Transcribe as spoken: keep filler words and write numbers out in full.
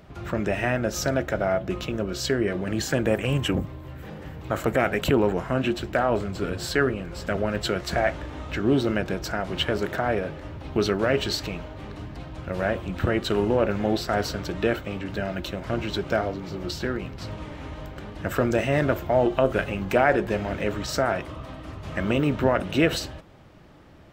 from the hand of Sennacherib, the king of Assyria, when he sent that angel. I forgot, they killed over hundreds of thousands of Assyrians that wanted to attack Jerusalem at that time, which Hezekiah was a righteous king. All right, he prayed to the Lord, and Most High sent a death angel down to kill hundreds of thousands of Assyrians. And from the hand of all other, and guided them on every side. And many brought gifts